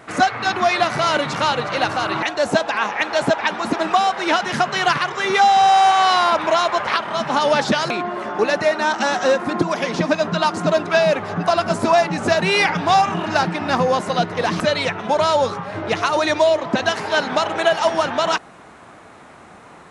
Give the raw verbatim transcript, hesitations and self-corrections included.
سدد والى خارج خارج الى خارج. عنده سبعه عنده سبعه الموسم الماضي. هذه خطيره عرضيه مرابط حرضها وشال. ولدينا فتوحي. شوف الانطلاق سترندبيرغ. انطلق السويدي سريع مر لكنه وصلت الى سريع. مراوغ يحاول يمر تدخل مر من الاول مر